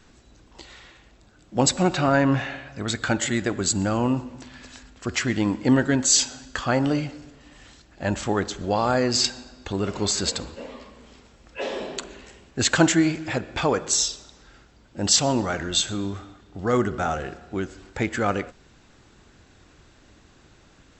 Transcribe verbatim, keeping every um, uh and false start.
Once upon a time, there was a country that was known for treating immigrants kindly and for its wise political system. This country had poets and songwriters who wrote about it with patriotic